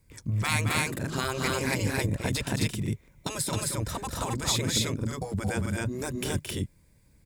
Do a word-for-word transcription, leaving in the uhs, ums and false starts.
Bank ꯍꯥꯡꯒꯅꯤ ꯍꯥꯏꯅ ꯍꯥꯏꯖꯈꯤꯗꯦ ꯑꯃꯁꯨꯡ ꯊꯕꯛ ꯇꯧꯔꯤꯕꯁꯤꯡ ꯑꯗꯨ ꯎꯕꯗ ꯉꯛꯈꯤ꯫